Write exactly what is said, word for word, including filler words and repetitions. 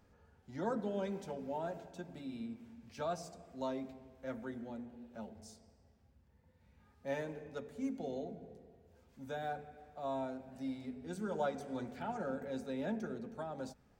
You're going to want to be just like everyone else. And the people that uh, the Israelites will encounter as they enter the promised